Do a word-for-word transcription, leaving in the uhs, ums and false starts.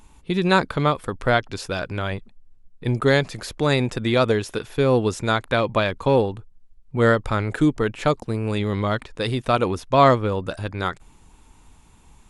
He did not come out for practice that night, and Grant explained to the others that Phil was knocked out by a cold, whereupon Cooper chucklingly remarked that he thought it was Barville that had knocked